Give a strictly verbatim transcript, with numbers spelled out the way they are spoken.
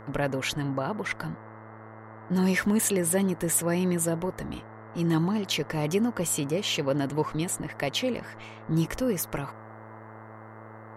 добродушным бабушкам. Но их мысли заняты своими заботами, и на мальчика, одиноко сидящего на двухместных качелях, никто из прохожих